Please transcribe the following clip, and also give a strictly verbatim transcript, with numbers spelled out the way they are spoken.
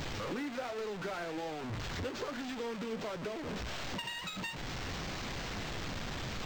Leave that little guy alone. What the fuck are you gonna do if I don't?